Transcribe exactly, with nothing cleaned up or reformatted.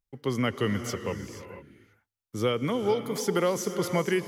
познакомиться поближе. Заодно Волков собирался посмотреть